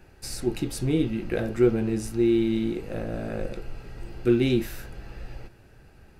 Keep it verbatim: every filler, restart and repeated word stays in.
What keeps me uh, driven is the uh, belief